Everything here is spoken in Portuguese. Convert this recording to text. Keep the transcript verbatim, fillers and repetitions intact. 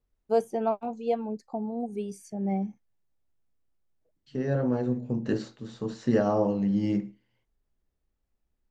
você não via muito como um vício, né? Que era mais um contexto social ali.